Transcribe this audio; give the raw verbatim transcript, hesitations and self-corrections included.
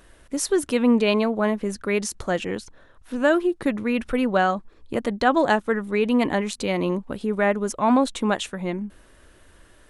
This was giving Daniel one of his greatest pleasures, for though he could read pretty well, yet the double effort of reading and understanding what he read was almost too much for him.